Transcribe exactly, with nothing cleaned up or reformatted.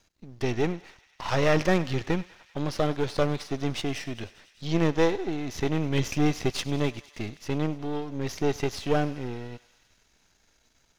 dedim. Hayalden girdim ama sana göstermek istediğim şey şuydu. Yine de e, senin mesleği seçimine gitti. Senin bu mesleği seçen e,